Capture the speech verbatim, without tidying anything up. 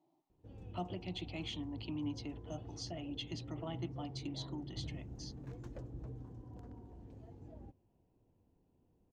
Public education in the community of Purple Sage is provided by two school districts.